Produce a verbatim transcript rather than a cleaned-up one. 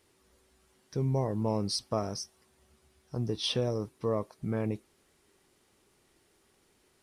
Two more months passed, and the child broke many